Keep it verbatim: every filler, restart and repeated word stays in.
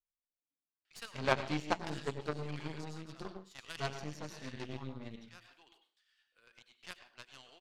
El artista al detectar un movimiento da sensación de movimiento.